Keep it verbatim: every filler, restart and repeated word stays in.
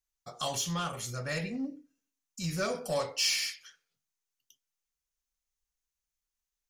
als mars de Bering i d'Okhotsk.